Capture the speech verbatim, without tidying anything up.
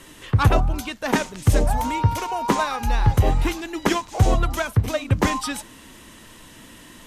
I help them get to heaven. Sex with me, put them on cloud nine. King of New York, all the rest play the benches.